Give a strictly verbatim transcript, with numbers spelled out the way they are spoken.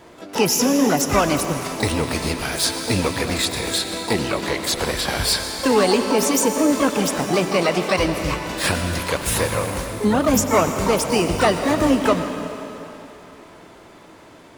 Que solo las pones tú. En lo que llevas, en lo que vistes, en lo que expresas. Tú eliges ese punto que establece la diferencia. Handicap Cero. Moda Sport, vestir, calzado y com...